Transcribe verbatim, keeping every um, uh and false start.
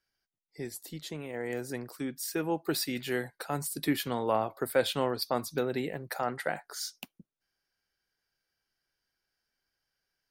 His teaching areas include civil procedure, constitutional law, professional responsibility, and contracts.